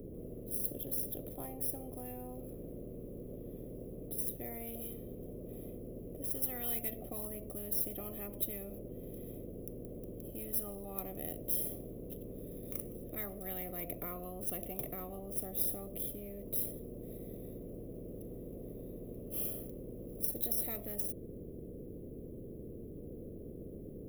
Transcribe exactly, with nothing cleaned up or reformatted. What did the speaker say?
So just applying some glue. Just very, this is a really good quality glue, so you don't have to use a lot of it. I really like owls. I think owls are so cute. So just have this